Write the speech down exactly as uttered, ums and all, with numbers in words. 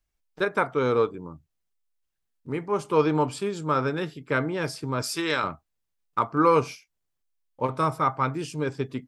Τέταρτο ερώτημα. Μήπως το δημοψήφισμα δεν έχει καμία σημασία, απλώς όταν θα απαντήσουμε θετικά